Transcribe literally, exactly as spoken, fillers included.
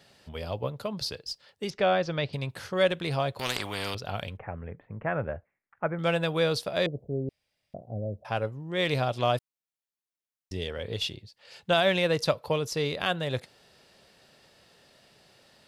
We are One Composites. These guys are making incredibly high quality wheels out in Kamloops in Canada. I've been running their wheels for over three years and they've had a really hard life. Zero issues. Not only are they top quality and they look